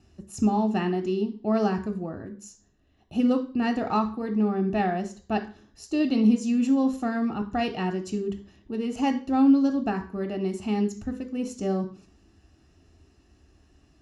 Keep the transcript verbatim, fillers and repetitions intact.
with small vanity or lack of words. He looked neither awkward nor embarrassed, but stood in his usual firm, upright attitude, with his head thrown a little backward and his hands perfectly still.